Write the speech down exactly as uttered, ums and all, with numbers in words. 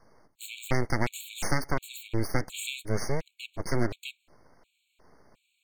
Сентър шеста петдесет десет